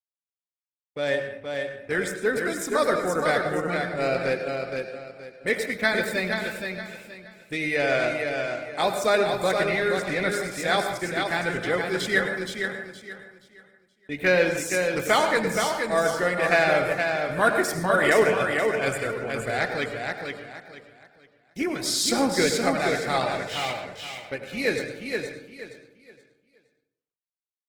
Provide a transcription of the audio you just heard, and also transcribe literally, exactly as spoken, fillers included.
But but there's there's, there's been some there's other quarterback, some other quarterback uh, that uh, that uh, that makes me kind of think kind of think the uh, uh, outside of the Buccaneers, the N F C South is going to be kind of a joke this year. This year, this year, because, because the Falcons, the Falcons are going to have, have Marcus Mariota, Mariota as their quarterback. Like like like he was so he was good so coming good out of college, college, but he is he is he is.